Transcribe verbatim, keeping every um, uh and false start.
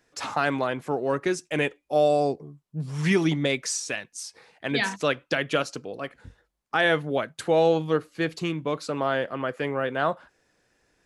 timeline for orcas, and it all really makes sense, and it's yeah. like digestible. Like I have what twelve or fifteen books on my on my thing right now.